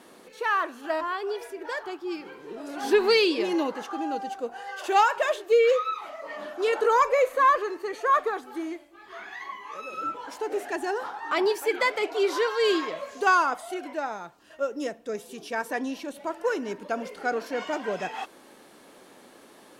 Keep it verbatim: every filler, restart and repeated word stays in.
Сейчас же. А они всегда такие э, живые. Минуточку, минуточку. Что-то жди. Не трогай саженцы, что-то жди. Что ты сказала? Они всегда такие живые. Да, всегда. Нет, то есть сейчас они еще спокойные, потому что хорошая погода.